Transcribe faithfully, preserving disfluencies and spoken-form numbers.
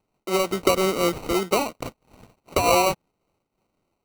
will be getting a free book. So